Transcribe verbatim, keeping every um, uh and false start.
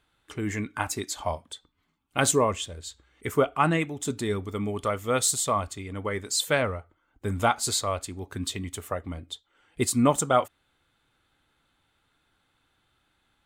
Inclusion at its heart. As Raj says, if we're unable to deal with a more diverse society in a way that's fairer, then that society will continue to fragment. It's not about